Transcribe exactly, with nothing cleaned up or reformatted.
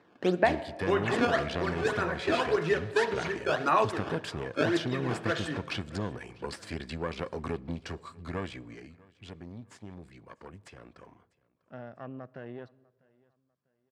Tudo bem? Bom dia, bom dia Raquel, bom dia a todos os internautas. Ostatecznie otrzymała status pokrzywdzonej, bo stwierdziła, że ogrodniczuk groził jej, żeby nic nie mówiła policjantom. Anna T. jest